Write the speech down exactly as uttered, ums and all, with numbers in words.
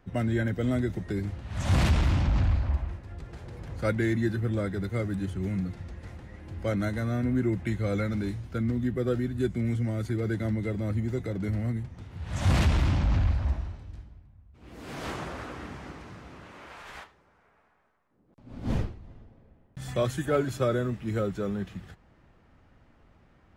ਪੰਜ ਜਾਣੇ ਪਹਿਲਾਂ ਕੇ ਕੁੱਤੇ ਸੀ ਸਾਡੇ ਏਰੀਆ 'ਚ ਫਿਰ ਲਾ ਕੇ ਦਿਖਾਵੇ ਜੇ ਸ਼ੋਅ ਹੁੰਦਾ। ਭਾਨਾ ਕਹਿੰਦਾ ਉਹਨੂੰ ਵੀ ਰੋਟੀ ਖਾ ਲੈਣ ਦੇ। ਤੈਨੂੰ ਕੀ ਪਤਾ ਵੀਰ, ਜੇ ਤੂੰ ਸਮਾਜ ਸੇਵਾ ਦੇ ਕੰਮ ਕਰਦਾ ਅਸੀਂ ਵੀ ਤਾਂ ਕਰਦੇ ਹੋਵਾਂਗੇ। ਸਤਿ ਸ਼੍ਰੀ ਅਕਾਲ ਜੀ ਸਾਰਿਆਂ ਨੂੰ, ਕੀ ਹਾਲ ਚਾਲ ਨੇ? ਠੀਕ।